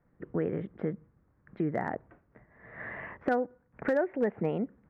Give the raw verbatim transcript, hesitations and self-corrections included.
way to, to do that. So for those listening,